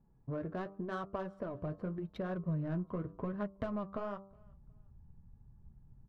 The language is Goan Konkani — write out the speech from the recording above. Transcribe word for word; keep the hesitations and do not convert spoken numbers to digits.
वर्गात नापास जावपाचो विचार भयान कडकड हाडटा म्हाका.